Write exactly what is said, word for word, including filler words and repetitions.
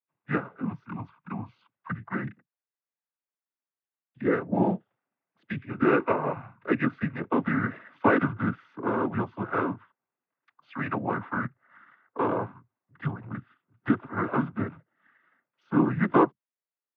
Yeah, feels, feels, feels pretty great. Yeah, well, speaking of that, uh, I guess in the other side of this, uh, we also have Serena Wilford, um, dealing with death of her husband. So your thoughts